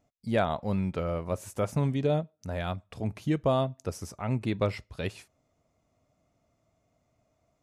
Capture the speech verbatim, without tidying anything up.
Ja, und äh, was ist das nun wieder? Naja, trunkierbar, das ist Angebersprech.